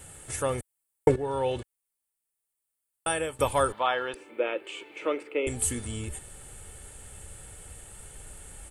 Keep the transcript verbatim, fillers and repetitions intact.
Trunks in the world. Outside of the heart virus that Trunks came to the